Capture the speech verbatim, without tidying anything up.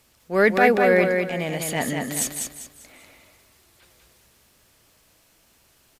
word by word and in a sentence.